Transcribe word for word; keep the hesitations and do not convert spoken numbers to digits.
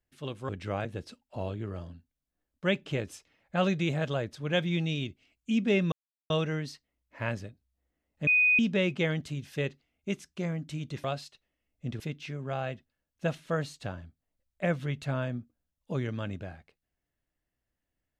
full of road drive that's all your own. Brake kits, L E D headlights, whatever you need, eBay Motors has it. And eBay Guaranteed Fit, it's guaranteed to trust and to fit your ride the first time, every time, or your money back.